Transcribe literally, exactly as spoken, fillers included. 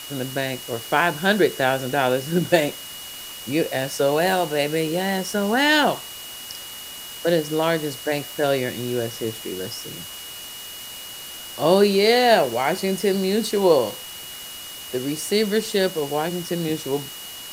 in the bank or five hundred thousand dollars in the bank, you S O L, baby. You S O L. What is largest bank failure in U S history? Let's see. Oh, yeah. Washington Mutual. The receivership of Washington Mutual